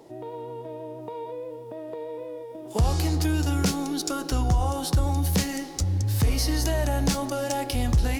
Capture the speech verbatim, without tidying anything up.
Walking through the rooms but the walls don't fit. Faces that I know but I can't place.